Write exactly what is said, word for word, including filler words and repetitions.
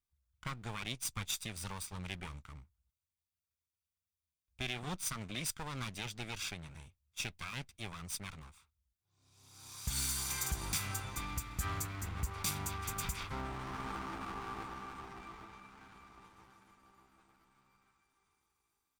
Как говорить с почти взрослым ребенком. Перевод с английского Надежды Вершининой. Читает Иван Смирнов.